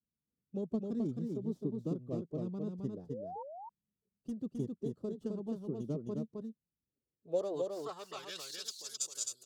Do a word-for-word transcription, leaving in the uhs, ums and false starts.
ମୋ ପାଖରେ ଏହି ସବୁ ସୁନ୍ଦର କଳ୍ପନାମାନ ଥିଲା, କିନ୍ତୁ କେତେ ଖର୍ଚ୍ଚ ହେବ ଶୁଣିବା ପରେ ମୋର ଉତ୍ସାହ ନୈରାଶ୍ୟରେ ପରିଣତ ହେଲା।